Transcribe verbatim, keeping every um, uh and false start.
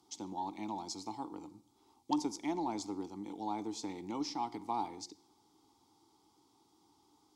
them while it analyzes the heart rhythm. Once it's analyzed the rhythm, it will either say no shock advised